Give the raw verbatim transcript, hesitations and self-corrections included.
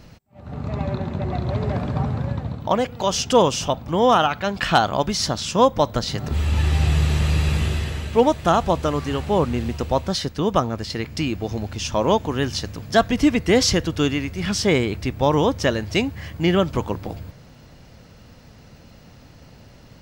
অনেক কষ্ট, স্বপ্ন আর আকাঙ্ক্ষার অবিশ্বাস্য পদ্মা সেতু। প্রমত্তা পদ্মা নদীর ওপর নির্মিত পদ্মা সেতু বাংলাদেশের একটি বহুমুখী সড়ক ও রেল সেতু, যা পৃথিবীতে সেতু তৈরির ইতিহাসে একটি বড় চ্যালেঞ্জিং নির্মাণ প্রকল্প।